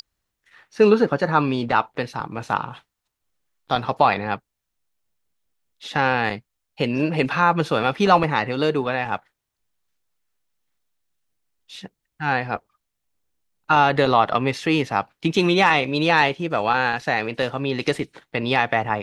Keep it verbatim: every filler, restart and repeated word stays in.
ซึ่งรู้สึกเขาจะทำมีดับเป็นสามภาษาตอนเขาปล่อยนะครับใช่เห็นเห็นภาพมันสวยมากพี่ลองไปหาเทรลเลอร์ดูก็ได้ครับใช่ใช่ครับอ่า The Lord of Mysteries ครับจริงๆมีนิยายมีนิยายที่แบบว่าแสงวินเตอร์เขามีลิขสิทธิ์เป็นนิยายแปลไทย